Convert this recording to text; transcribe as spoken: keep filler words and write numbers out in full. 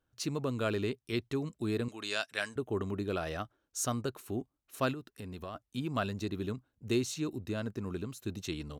പശ്ചിമബംഗാളിലെ ഏറ്റവും ഉയരം കൂടിയ രണ്ട് കൊടുമുടികളായ സന്ദക്ഫു, ഫലുത് എന്നിവ ഈ മലഞ്ചെരിവിലും ദേശീയോദ്യാനത്തിനുള്ളിലും സ്ഥിതി ചെയ്യുന്നു.